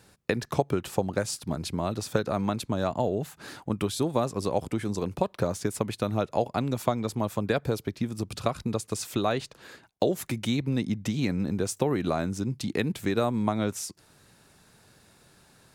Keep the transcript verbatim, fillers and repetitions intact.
entkoppelt vom Rest manchmal. Das fällt einem manchmal ja auf. Und durch sowas, also auch durch unseren Podcast, jetzt habe ich dann halt auch angefangen, das mal von der Perspektive zu betrachten, dass das vielleicht aufgegebene Ideen in der Storyline sind, die entweder mangels